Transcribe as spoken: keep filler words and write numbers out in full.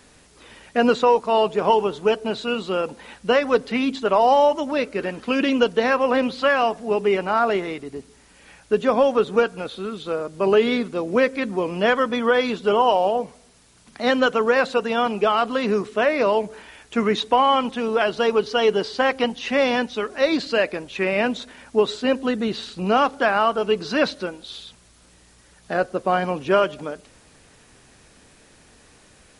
And the so-called Jehovah's Witnesses, uh, they would teach that all the wicked, including the devil himself, will be annihilated. The Jehovah's Witnesses uh, believe the wicked will never be raised at all, and that the rest of the ungodly who fail to respond to, as they would say, the second chance or a second chance will simply be snuffed out of existence at the final judgment.